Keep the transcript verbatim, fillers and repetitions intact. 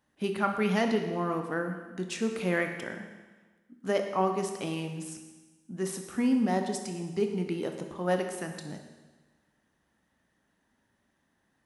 He comprehended, moreover, the true character, the august aims, the supreme majesty and dignity of the poetic sentiment.